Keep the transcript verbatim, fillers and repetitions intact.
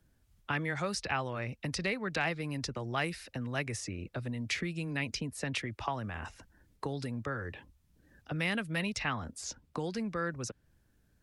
I'm your host, Alloy, and today we're diving into the life and legacy of an intriguing nineteenth century polymath, Golding Bird. A man of many talents, Golding Bird was